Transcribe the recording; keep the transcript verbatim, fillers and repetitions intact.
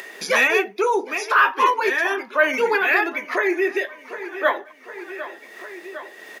Man, dude, man, stop it, man. Crazy, you went up there looking crazy as hell. Bro.